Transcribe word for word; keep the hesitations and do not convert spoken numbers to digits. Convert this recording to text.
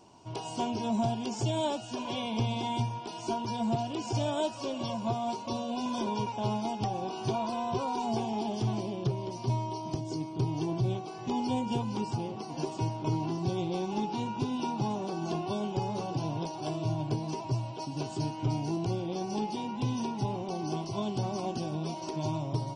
संग हर साचने संग हर साचने हाथों में उतार रखा है। मुझे तूने तूने जब से मुझे तूने मुझे दीवाना बना रखा है। जैसे तूने मुझे दीवाना बना रखा।